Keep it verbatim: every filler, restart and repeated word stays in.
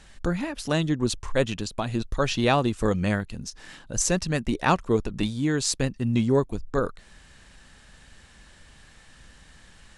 Perhaps Lanyard was prejudiced by his partiality for Americans, a sentiment the outgrowth of the years spent in New York with Burke.